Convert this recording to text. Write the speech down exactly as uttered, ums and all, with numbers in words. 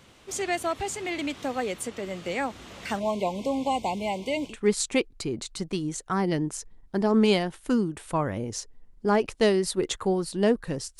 삼십에서 팔십 밀리미터가 예측되는데요. 강원 영동과 남해안 등 restricted to these islands and are mere food forays, like those which cause locusts